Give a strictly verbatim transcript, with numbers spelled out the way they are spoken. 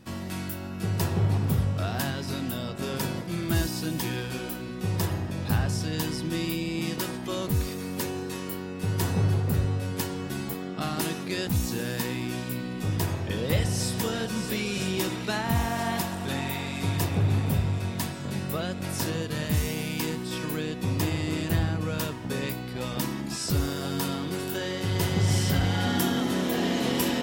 As another messenger passes me the book, on a good day, this wouldn't be a bad thing, but today it's written in Arabic or something.